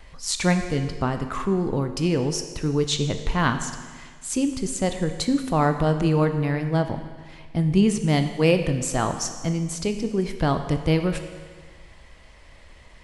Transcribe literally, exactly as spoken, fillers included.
strengthened by the cruel ordeals through which she had passed, seemed to set her too far above the ordinary level, and these men weighed themselves and instinctively felt that they were